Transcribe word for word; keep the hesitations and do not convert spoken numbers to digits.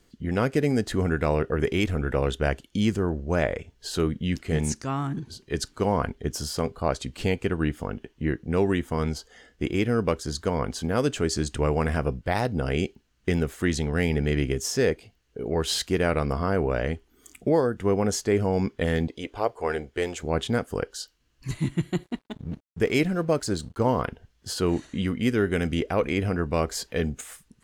you're not getting the two hundred dollars or the eight hundred dollars back either way. So you can... It's gone. It's gone. It's a sunk cost. You can't get a refund. You're no refunds. The eight hundred bucks is gone. So now the choice is, do I want to have a bad night in the freezing rain and maybe get sick or skid out on the highway? Or do I want to stay home and eat popcorn and binge watch Netflix? The eight hundred bucks is gone. So you're either going to be out eight hundred bucks and f-